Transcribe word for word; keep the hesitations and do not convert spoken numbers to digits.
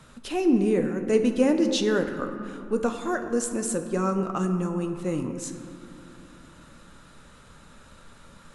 Came near, they began to jeer at her with the heartlessness of young, unknowing things.